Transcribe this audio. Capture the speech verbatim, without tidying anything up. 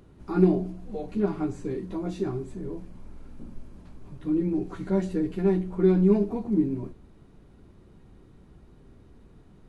あの大きな反省、痛ましい反省を本当にもう繰り返してはいけない。これは日本国民の